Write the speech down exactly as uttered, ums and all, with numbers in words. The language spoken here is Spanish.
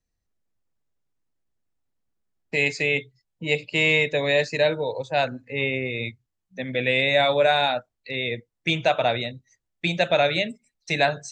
Sí, sí, y es que te voy a decir algo, o sea, eh, Dembélé ahora eh, pinta para bien, pinta para bien, si la,